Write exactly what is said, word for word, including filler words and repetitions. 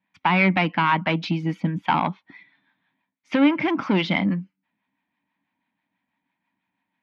inspired by God, by Jesus himself. So in conclusion,